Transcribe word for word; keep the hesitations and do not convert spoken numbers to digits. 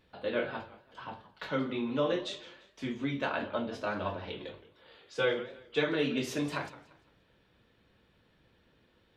They don't have, have coding knowledge to read that and understand our behavior. So generally your syntax